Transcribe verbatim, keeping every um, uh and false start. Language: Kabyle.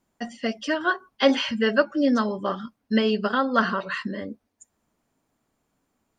ad fakeɣ aleḥbab akk n inawḍeɣ, ma yebɣa Allah ṛṛeḥman.